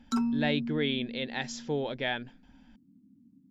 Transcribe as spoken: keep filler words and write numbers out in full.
lay green in S four again.